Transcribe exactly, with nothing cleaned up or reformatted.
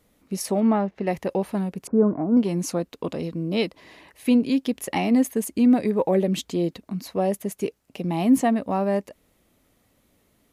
wieso man vielleicht eine offene Beziehung eingehen sollte oder eben nicht, finde ich, gibt es eines, das immer über allem steht. Und zwar ist das die gemeinsame Arbeit